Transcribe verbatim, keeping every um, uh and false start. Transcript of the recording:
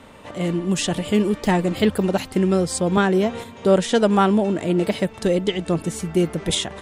musharaxiin u taagan xilka madaxtinimada Soomaaliya doorashada maalmo un ay naga xigto ee dhici doonta sideedda bisha